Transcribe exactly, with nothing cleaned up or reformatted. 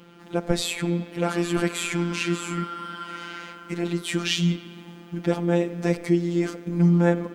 La passion et la résurrection de Jésus et la liturgie nous permettent d'accueillir nous-mêmes